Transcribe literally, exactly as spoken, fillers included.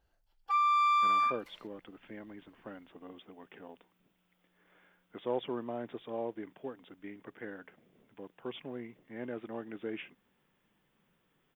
And our hearts go out to the families and friends of those that were killed. This also reminds us all of the importance of being prepared, both personally and as an organization.